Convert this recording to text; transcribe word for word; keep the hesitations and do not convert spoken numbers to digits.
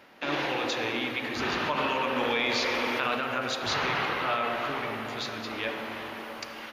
Quality, because there's quite a lot of noise and I don't have a specific uh, recording facility yet.